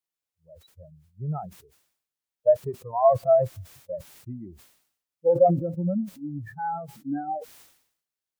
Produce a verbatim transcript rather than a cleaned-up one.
West Ham United. That's it from our side. Back to you. Well done, gentlemen. We have now